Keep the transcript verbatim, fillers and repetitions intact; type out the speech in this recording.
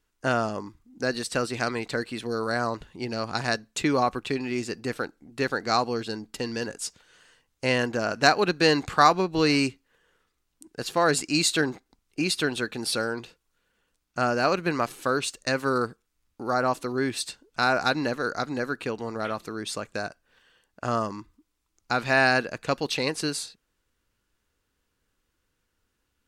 Um, that just tells you how many turkeys were around. You know, I had two opportunities at different different gobblers in ten minutes. And uh, that would have been probably, as far as Eastern Easterns are concerned, uh, that would have been my first ever right off the roost. I, I've never I've never killed one right off the roost like that. Um, I've had a couple chances.